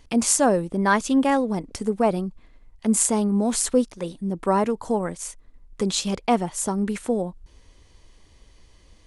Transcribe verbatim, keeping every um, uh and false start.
And so the nightingale went to the wedding and sang more sweetly in the bridal chorus than she had ever sung before.